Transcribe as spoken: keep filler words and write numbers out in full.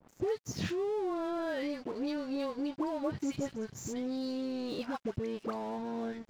That's true. You, you, you, you go overseas with me. Have to be gone.